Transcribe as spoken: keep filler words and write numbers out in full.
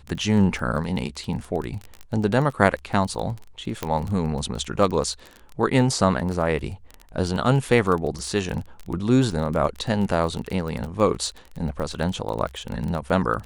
the June term in eighteen forty, and the Democratic Council, chief among whom was Mister Douglas, were in some anxiety, as an unfavorable decision would lose them about ten thousand alien votes in the presidential election in November.